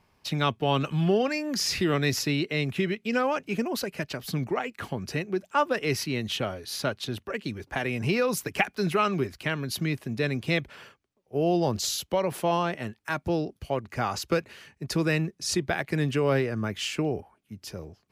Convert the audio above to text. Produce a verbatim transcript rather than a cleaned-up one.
Up on mornings here on S E N Q. But you know what? You can also catch up some great content with other S E N shows, such as Breaky with Paddy and Heels, The Captain's Run with Cameron Smith and Denon Kemp, all on Spotify and Apple Podcasts. But until then, sit back and enjoy, and make sure you tell